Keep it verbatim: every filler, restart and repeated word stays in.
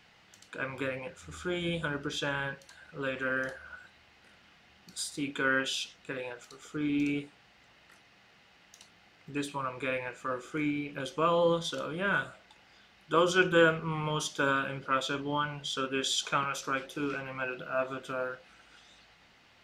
I'm getting it for free, one hundred percent. Later, stickers, getting it for free. This one I'm getting it for free as well. So yeah, those are the most uh, impressive ones. So this Counter-Strike two animated avatar